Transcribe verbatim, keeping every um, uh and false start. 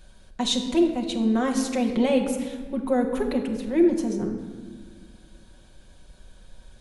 I should think that your nice straight legs would grow crooked with rheumatism.